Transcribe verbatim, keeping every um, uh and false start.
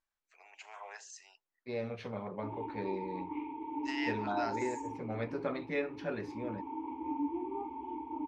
fueron mucho mejores, sí. Tiene mucho mejor banco que, Sí, que es el verdad. Madrid en este momento. También tiene muchas lesiones.